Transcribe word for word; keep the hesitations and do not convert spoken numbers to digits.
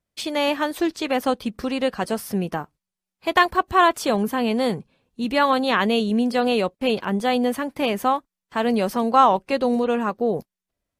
시내의 한 술집에서 뒤풀이를 가졌습니다. 해당 파파라치 영상에는 이병헌이 아내 이민정의 옆에 앉아있는 상태에서 다른 여성과 어깨동무를 하고